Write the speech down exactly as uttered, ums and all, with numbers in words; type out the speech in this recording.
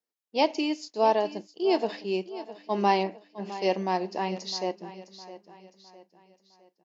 Eartiids duorre it in ivichheid om my in firma útein te setten.